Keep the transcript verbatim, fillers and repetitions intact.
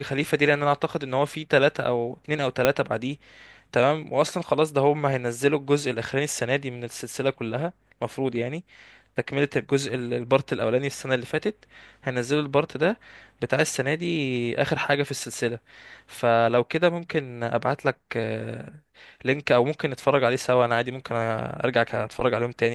خليفة دي، لان انا اعتقد ان هو في ثلاثة او اتنين او ثلاثة بعديه. تمام. واصلا خلاص ده هم هينزلوا الجزء الاخراني السنة دي من السلسلة كلها، المفروض يعني تكملة الجزء ال- البارت الاولاني السنة اللي فاتت. هينزلوا البارت ده بتاع السنة دي اخر حاجة في السلسلة. فلو كده ممكن ابعت لك آه، لينك، او ممكن نتفرج عليه سوا. انا عادي ممكن ارجع اتفرج عليهم تاني.